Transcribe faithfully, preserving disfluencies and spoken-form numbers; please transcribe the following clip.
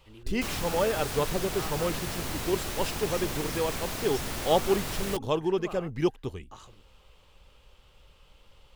ঠিক সময় আর যথাযথ সময়সূচির উপর স্পষ্টভাবে জোর দেওয়া সত্ত্বেও অপরিচ্ছন্ন ঘরগুলো দেখে আমি বিরক্ত হই।